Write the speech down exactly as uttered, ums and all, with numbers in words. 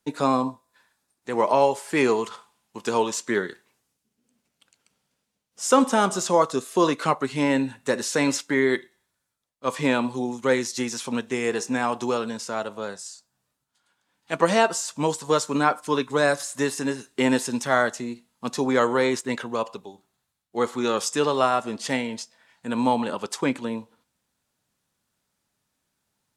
come, they were all filled with the Holy Spirit. Sometimes it's hard to fully comprehend that the same Spirit of Him who raised Jesus from the dead is now dwelling inside of us. And perhaps most of us will not fully grasp this in its, in its entirety until we are raised incorruptible, or if we are still alive and changed in a moment of a twinkling